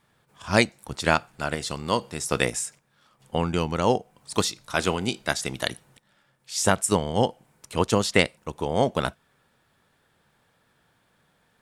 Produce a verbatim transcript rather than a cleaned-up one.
はい、こちらナレーションのテストです。音量ムラを少し過剰に出してみたり、視察音を強調して録音を行って